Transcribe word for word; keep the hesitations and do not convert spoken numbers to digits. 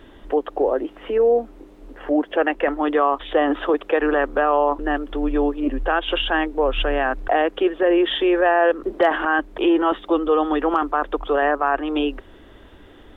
pótkoalíció. Furcsa nekem, hogy a SZENSZ hogy kerül ebbe a nem túl jó hírű társaságba a saját elképzelésével, de hát én azt gondolom, hogy román pártoktól elvárni még